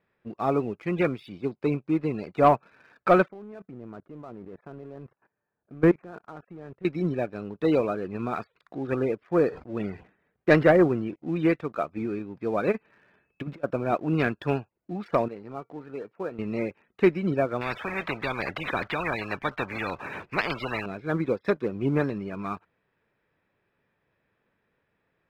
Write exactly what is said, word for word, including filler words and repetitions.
မှုအားလုံးကိုချွင်းချက်မရှိရုပ်သိမ်းပေးတဲ့အကြောင်းကာလီဖိုးနီးယားပြည်နယ်မှာကျင်းပနေတဲ့ Sunnyland အမေရိကန်အာဆီယံထိပ်သီးညီလာခံကိုတက်ရောက်လာတဲ့မြန်မာကိုယ်စားလှယ်အဖွဲ့ဝင်ပြန်ကြားရေးဝန်ကြီးဦးရဲထွဋ်က ဗွီအိုအေကိုပြောပါတယ်။ဒုတိယသမ္မတဦးဉာဏ်ထွန်းဦးဆောင်တဲ့မြန်မာကိုယ်စားလှယ်အဖွဲ့အနေနဲ့ထိပ်သီးညီလာခံမှာဆွေးနွေးတင်ပြမယ့်အဓိကအကြောင်းအရာတွေနဲ့ပတ်သက်ပြီးတော့မအင်ဂျင်နိုင်ကလှမ်းပြီးတော့ဆက်သွယ်မေးမြန်းတဲ့နေရာမှာ